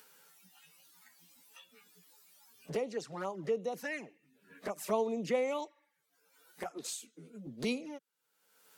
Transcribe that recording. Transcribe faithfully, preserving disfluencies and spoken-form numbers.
They just went out and did their thing. Got thrown in jail, got beaten,